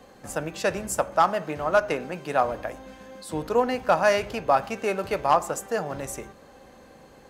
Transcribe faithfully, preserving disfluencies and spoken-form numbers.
समीक्षाधीन सप्ताह में बिनौला तेल में गिरावट आई। सूत्रों ने कहा है कि बाकी तेलों के भाव सस्ते होने से